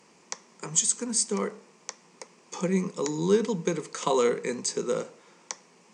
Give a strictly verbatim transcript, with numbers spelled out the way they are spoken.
I'm just going to start putting a little bit of color into the